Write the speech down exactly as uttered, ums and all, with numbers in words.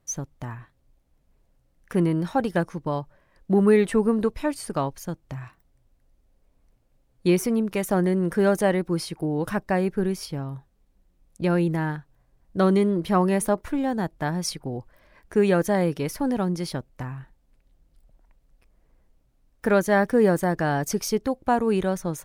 있었다. 그는 허리가 굽어 몸을 조금도 펼 수가 없었다. 예수님께서는 그 여자를 보시고 가까이 부르시어 여인아, 너는 병에서 풀려났다 하시고 그 여자에게 손을 얹으셨다. 그러자 그 여자가 즉시 똑바로 일어서서